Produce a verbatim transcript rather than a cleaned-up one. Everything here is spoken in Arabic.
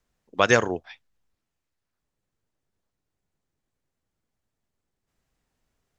وبعدين نروح.